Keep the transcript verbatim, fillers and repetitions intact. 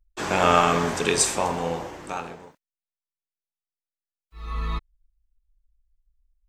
um, that is far more valuable.